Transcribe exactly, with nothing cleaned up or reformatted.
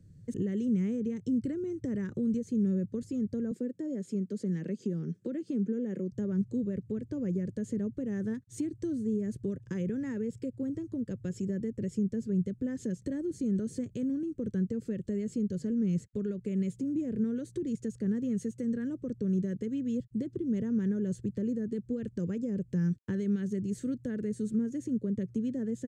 La línea aérea incrementará un diecinueve por ciento la oferta de asientos en la región. Por ejemplo, la ruta Vancouver-Puerto Vallarta será operada ciertos días por aeronaves que cuentan con capacidad de trescientas veinte plazas, traduciéndose en una importante oferta de asientos al mes, por lo que en este invierno los turistas canadienses tendrán la oportunidad de vivir de primera mano la hospitalidad de Puerto Vallarta, además de disfrutar de sus más de cincuenta actividades